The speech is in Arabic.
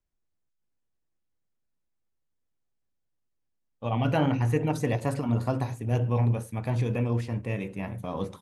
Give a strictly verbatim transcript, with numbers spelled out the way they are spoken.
وعامة انا حسيت نفس الاحساس لما دخلت حاسبات برضه، بس ما كانش قدامي اوبشن تالت يعني، فقلت